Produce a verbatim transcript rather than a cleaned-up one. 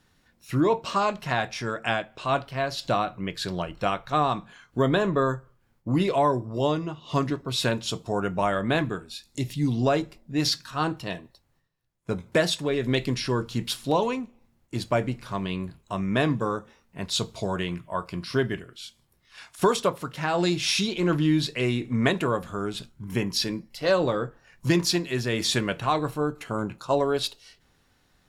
through a podcatcher at podcast dot mixing light dot com. Remember, we are one hundred percent supported by our members. If you like this content, the best way of making sure it keeps flowing is by becoming a member and supporting our contributors. First up for Callie, she interviews a mentor of hers, Vincent Taylor. Vincent is a cinematographer turned colorist.